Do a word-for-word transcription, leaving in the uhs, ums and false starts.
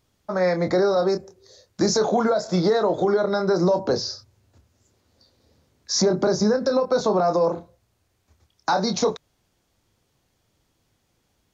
mi querido David. Dice Julio Astillero, Julio Hernández López. Si el presidente López Obrador ha dicho que